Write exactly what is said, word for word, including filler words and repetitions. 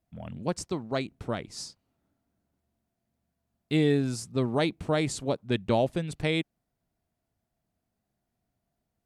one. What's the right price? Is the right price what the Dolphins paid?